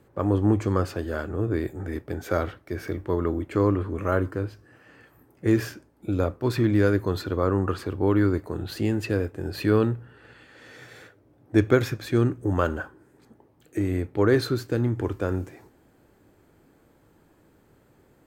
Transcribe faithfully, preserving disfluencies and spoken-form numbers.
vamos mucho más allá, ¿no? de, de pensar que es el pueblo huichol, los huirráricas. Es la posibilidad de conservar un reservorio de conciencia, de atención, de percepción humana. Eh, por eso es tan importante